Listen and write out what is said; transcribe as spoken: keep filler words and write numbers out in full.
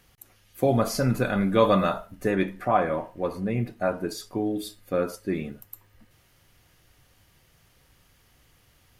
Former Senator and Governor David Pryor was named as the school's first dean.